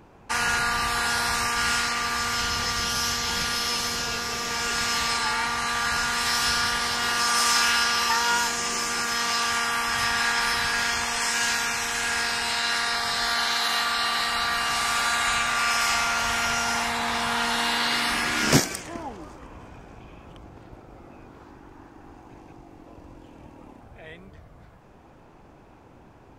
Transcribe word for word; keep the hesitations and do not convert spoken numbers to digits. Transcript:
End.